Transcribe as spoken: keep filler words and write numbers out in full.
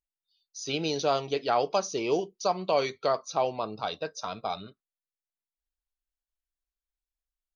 市面上亦有不少針對腳臭問題的產品。